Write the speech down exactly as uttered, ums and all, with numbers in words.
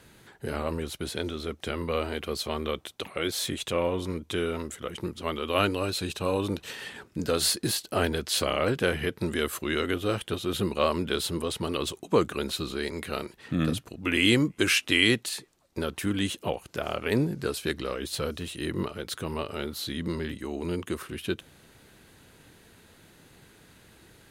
Wir haben jetzt bis Ende September etwa zweihundertdreißigtausend, äh, vielleicht zweihundertdreiunddreißigtausend. Das ist eine Zahl, da hätten wir früher gesagt, das ist im Rahmen dessen, was man als Obergrenze sehen kann. Hm. Das Problem besteht natürlich auch darin, dass wir gleichzeitig eben eins Komma siebzehn Millionen Geflüchtete